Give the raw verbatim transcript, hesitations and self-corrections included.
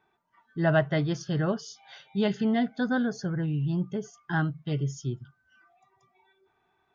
La batalla es feroz y al final todos los sobrevivientes han perecido.